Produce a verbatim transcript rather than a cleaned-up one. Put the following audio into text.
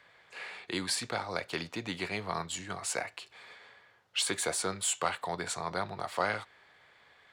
Et aussi par la qualité des grains vendus en sac. Je sais que ça sonne super condescendant, mon affaire,